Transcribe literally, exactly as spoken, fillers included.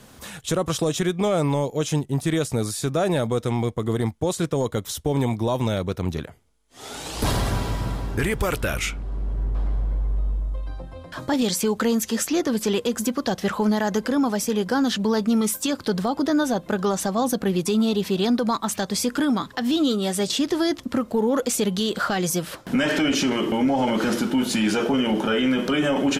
Вчера прошло очередное, но очень интересное заседание. Об этом мы поговорим после того, как вспомним главное об этом деле. Репортаж. По версии украинских следователей, экс-депутат Верховной Рады Крыма Василий Ганыш был одним из тех, кто два года назад проголосовал за проведение референдума о статусе Крыма. Обвинение зачитывает прокурор Сергей Хальзев. Нехтуючи вимогами Конституції і законів України, прийняв участь